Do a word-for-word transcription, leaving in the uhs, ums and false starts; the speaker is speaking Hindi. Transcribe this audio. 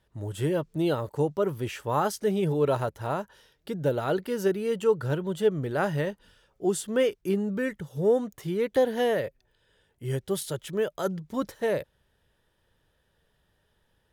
मुझे अपनी आँखों पर विश्वास नहीं हो रहा था कि दलाल के ज़रिए जो घर मुझे मिला है उसमें इनबिल्ट होम थिएटर है। यह तो सच में अद्भुत है!